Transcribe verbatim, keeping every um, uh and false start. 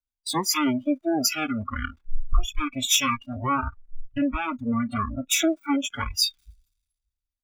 So saying, he threw his head on the ground, pushed back his chair to the wall, and bowed to lie down with true French grace.